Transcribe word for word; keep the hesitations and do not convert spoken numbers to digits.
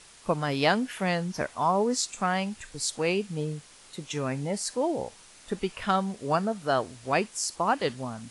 for my young friends are always trying to persuade me to join their school, to become one of the white-spotted ones.